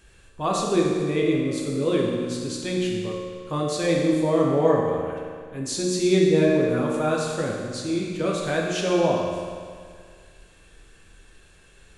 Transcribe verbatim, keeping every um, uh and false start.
Possibly the Canadian was familiar with this distinction, but Conseil knew far more about it, and since he and Ned were now fast friends, he just had to show off.